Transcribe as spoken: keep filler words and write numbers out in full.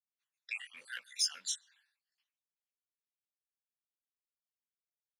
That makes sense.